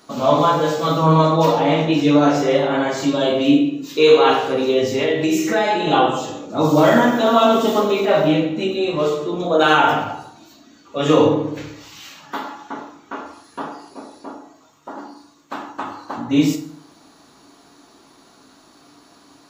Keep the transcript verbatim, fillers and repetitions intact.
નવમા દસમા ધોરણમાં બહુ આઈએમપી જેવા છે આના સિવાય બી એ વાત કરીએ છે ડિસ્ક્રાઇબિંગ આવશે હવે વર્ણન કરવાનું છે પણ બેટા વ્યક્તિની વસ્તુનું ઉદાહરણ તો જો this